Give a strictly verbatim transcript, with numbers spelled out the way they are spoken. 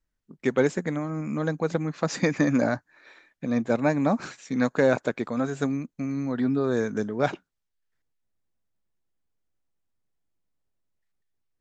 que parece que no, no la encuentras muy fácil en la, en la internet, ¿no? Sino que hasta que conoces a un, un oriundo de- del lugar.